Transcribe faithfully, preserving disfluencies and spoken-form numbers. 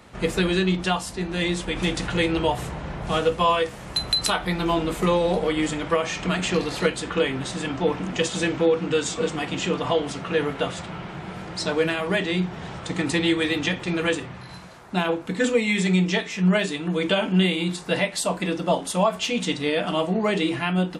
If there was any dust in these, we'd need to clean them off either by tapping them on the floor or using a brush to make sure the threads are clean. This is important, just as important as, as making sure the holes are clear of dust. So we're now ready to continue with injecting the resin. Now, because we're using injection resin, we don't need the hex socket of the bolt. So I've cheated here and I've already hammered the